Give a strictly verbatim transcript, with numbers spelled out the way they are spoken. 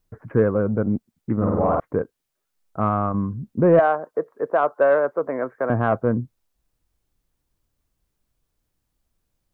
the trailer and didn't even watch it. Um, but yeah, it's it's out there. That's something that's gonna happen.